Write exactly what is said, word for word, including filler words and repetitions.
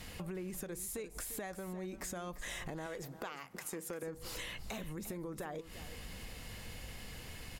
lovely sort of six, seven weeks off, and now it's back to sort of every single day.